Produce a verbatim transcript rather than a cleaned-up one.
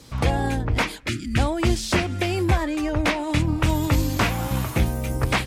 You know you should be minding your own.